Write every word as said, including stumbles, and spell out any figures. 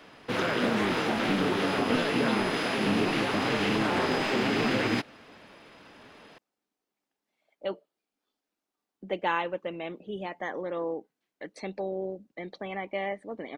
It, the guy with the mem, he had that little a temple implant, I guess. It wasn't an